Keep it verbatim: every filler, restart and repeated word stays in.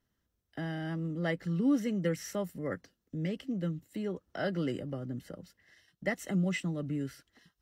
um, like losing their self-worth, making them feel ugly about themselves. That's emotional abuse.